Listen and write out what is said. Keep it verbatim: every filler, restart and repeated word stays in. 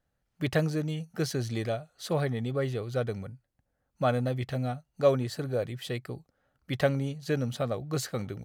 बिथांजोनि गोसोज्लिरा सहायनायनि बायजोआव जादोंमोन, मानोना बिथाङा गावनि सोरगोआरि फिसायखौ बिथांनि जोनोम सानाव गोसोखांदोंमोन।